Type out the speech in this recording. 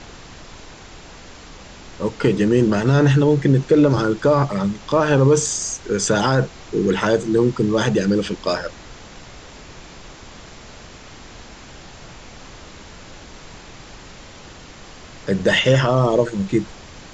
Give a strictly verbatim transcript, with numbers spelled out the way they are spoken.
اوكي جميل، معناها نحن ممكن نتكلم عن الكا... عن القاهرة بس ساعات، والحياة اللي ممكن الواحد يعملها في القاهرة. الدحيح اه اعرفه اكيد.